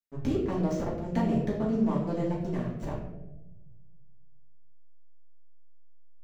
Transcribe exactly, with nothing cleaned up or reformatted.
Al nostro appuntamento con il mondo della finanza.